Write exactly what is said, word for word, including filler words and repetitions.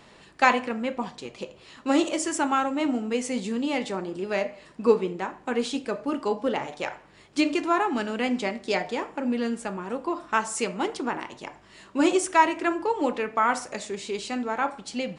कार्यक्रम में पहुंचे थे। वहीं इस समारोह में मुंबई से जूनियर जॉनी लीवर, गोविंदा और ऋषि कपूर को बुलाया गया, जिनके द्वारा मनोरंजन किया गया और मिलन समारोह को हास्य मंच बनाया गया। वहीं इस कार्यक्रम को मोटर पार्ट्स एसोसिएशन द्वारा पिछले